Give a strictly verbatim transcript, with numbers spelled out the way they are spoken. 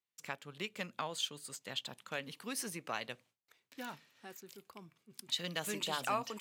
Katholikenausschusses der Stadt Köln. Ich grüße Sie beide. Ja, herzlich willkommen. Schön, dass Sie da sind.